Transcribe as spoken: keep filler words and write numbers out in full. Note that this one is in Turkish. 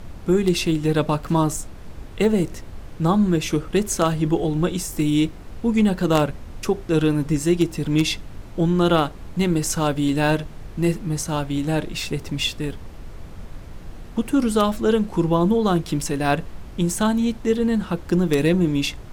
böyle şeylere bakmaz. Evet, nam ve şöhret sahibi olma isteği bugüne kadar çoklarını dize getirmiş, onlara ne mesaviler ne mesaviler işletmiştir. Bu tür zaafların kurbanı olan kimseler insaniyetlerinin hakkını verememiş,